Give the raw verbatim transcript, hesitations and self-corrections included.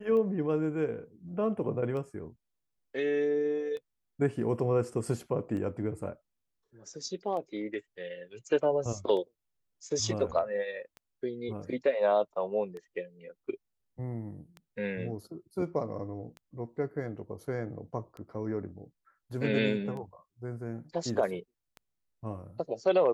曜日までで、なんとかなりますよ。ええぜひお友達と寿司パーティーやってください。ー、寿司パーティーいいですね。めっちゃ楽しはそう。寿い。司とかはね、食いに、い。はい。食いたいなとは思うんですけどね、よく。うん。うん。もうス、スーパーのあの、ろっぴゃくえんとかせんえんのパック買うよりも、自う分で握ったん。方が全然いいですよ。確かに。は確かに、それでも